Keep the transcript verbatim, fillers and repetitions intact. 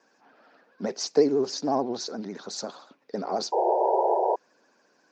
met styl snavels in die gesig en as